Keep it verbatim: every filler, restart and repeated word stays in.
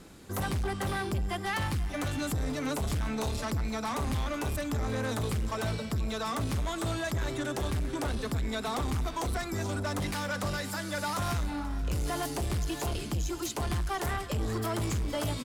Sen bırakmam bir kadar Yemezme sevgimiz hoşlandı şakangadan Anımda sen gelir uzun kalırdım tengadan Aman yo'llagan kirib oldum kumanja pangadan Bo'lsang birdan gitara dolay sangadan Ertalab kechgacha idish yuvish bola qara El xudoyi shundayam